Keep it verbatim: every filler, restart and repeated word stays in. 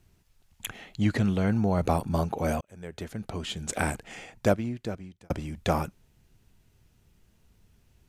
You can learn more about monk oil and their different potions at w w w dot